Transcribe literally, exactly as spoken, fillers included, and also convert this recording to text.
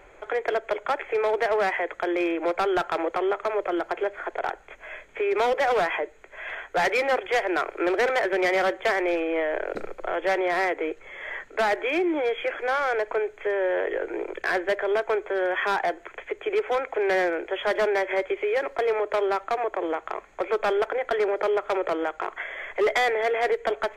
عطاني ثلاث طلقات في موضع واحد، قال لي مطلقة مطلقة مطلقة ثلاث خطرات في موضع واحد. بعدين رجعنا من غير ما أذن، يعني رجعني رجعني عادي. بعدين يا شيخنا أنا كنت عزك الله كنت حائض، في التليفون كنا تشاجرنا هاتفيا، قال لي مطلقة مطلقة، قلت له طلقني، قال لي مطلقة مطلقة. الآن هل هذه الطلقة